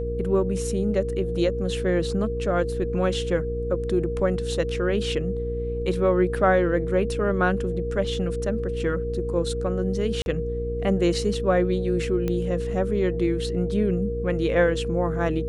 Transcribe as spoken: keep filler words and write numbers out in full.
it will be seen that if the atmosphere is not charged with moisture up to the point of saturation, it will require a greater amount of depression of temperature to cause condensation, and this is why we usually have heavier dews in June when the air is more highly